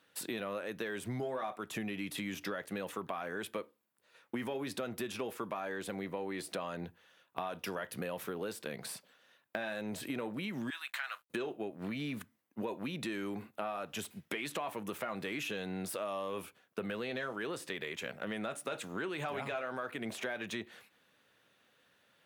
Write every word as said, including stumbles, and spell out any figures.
you know, there's more opportunity to use direct mail for buyers, but we've always done digital for buyers and we've always done uh, direct mail for listings. And, you know, we really kind of built what we've what we do uh, just based off of the foundations of the Millionaire Real Estate Agent. I mean, that's that's really how yeah. we got our marketing strategy.